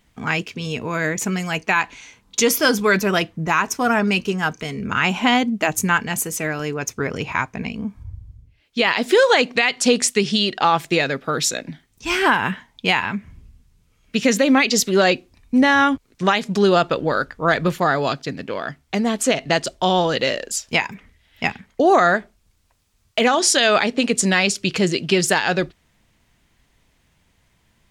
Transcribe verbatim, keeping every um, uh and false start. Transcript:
like me or something like that. Just those words are like, that's what I'm making up in my head. That's not necessarily what's really happening. Yeah, I feel like that takes the heat off the other person. Yeah, yeah. Because they might just be like, no, life blew up at work right before I walked in the door. And that's it. That's all it is. Yeah, yeah. Or it also, I think it's nice because it gives that other